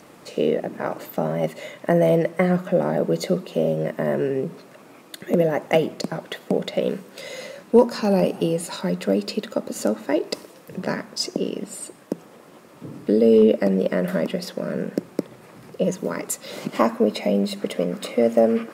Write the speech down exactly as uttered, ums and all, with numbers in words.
to about five, and then alkali we're talking um, maybe like eight up to fourteen. What colour is hydrated copper sulfate? That is blue, and the anhydrous one is white. How can we change between the two of them?